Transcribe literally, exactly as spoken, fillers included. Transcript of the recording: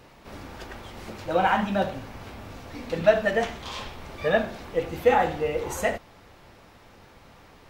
لو انا عندي مبنى، المبنى ده تمام ارتفاع السقف